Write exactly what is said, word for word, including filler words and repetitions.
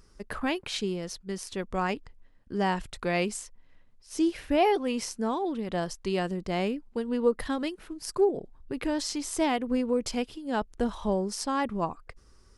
"A crank she is, Mister Bright," laughed Grace. "She fairly snarled at us the other day when we were coming from school because she said we were taking up the whole sidewalk."